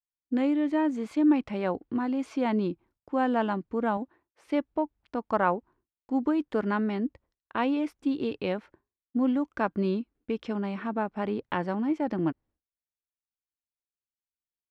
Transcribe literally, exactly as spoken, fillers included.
नैरोजा जिसे मायथाइयाव मालयेशियानि कुआलालामपुरआव सेपक टकराव गुबै tournament I S T A F मुलुग कापनि बेखेवनाय हाबाफारि आजावनाय जादोंमोन।